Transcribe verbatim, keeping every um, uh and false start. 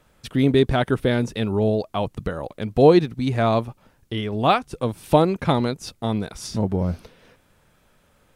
Green Bay Packer fans and roll out the barrel. And boy, did we have a lot of fun comments on this. Oh, boy.